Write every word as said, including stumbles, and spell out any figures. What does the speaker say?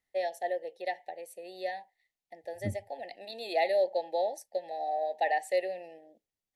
o sea, lo que quieras para ese día. Entonces es como un mini diálogo con vos, como para hacer un,